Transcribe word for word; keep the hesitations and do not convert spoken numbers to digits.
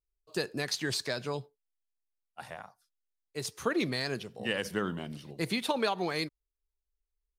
at next year's schedule? I have. It's pretty manageable. Yeah, it's very manageable. If you told me Auburn Wayne